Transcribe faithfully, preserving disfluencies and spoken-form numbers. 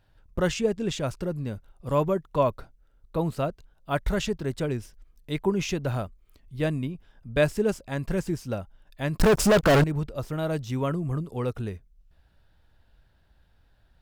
प्रशियातील शास्त्रज्ञ Robert Koch कंसात अठराशे त्रेचाळीस एकोणीसशे दहा यांनी बॅसिलस ॲन्थ्रॅसिसला अँथ्रॅक्सला कारणीभूत असणारा जिवाणू म्हणून ओळखले.